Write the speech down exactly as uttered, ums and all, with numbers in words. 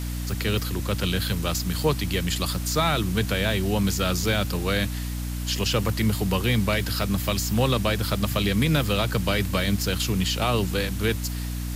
סכרת חלוקת הלחם והסמיכות, הגיע משלחת צה"ל, באמת היה אירוע מזעזע, אתה רואה שלושה בתים מחוברים, בית אחד נפל שמאלה, בית אחד נפל ימינה, ורק הבית באמצע איכשהו נשאר, ובאמת